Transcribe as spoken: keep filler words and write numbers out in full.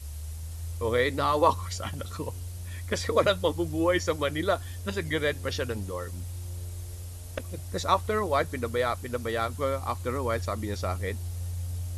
Okey, naawa ako sa anak ko. Kasi walang mabubuhay sa Manila, ta's nagre-rent pa siya ng dorm. Ta's after a while, pinabaya pinabayaan ko, after a while sabi niya sa'kin